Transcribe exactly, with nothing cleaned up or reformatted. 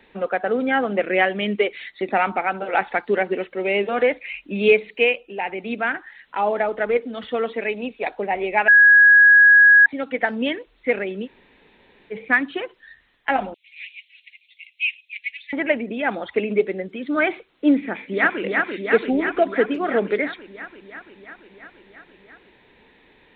Cataluña, donde realmente se estaban pagando las facturas de los proveedores, y es que la deriva ahora otra vez no solo se reinicia con la llegada, sino que también se reinicia de Sánchez a la monarquía. Sánchez le diríamos que el independentismo es insaciable, que su único objetivo es romper eso.